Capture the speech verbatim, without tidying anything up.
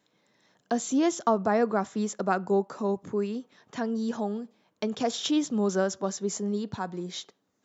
a series of biographies about Goh Koh Pui Tan Yee Hong and Catchick Moses was recently published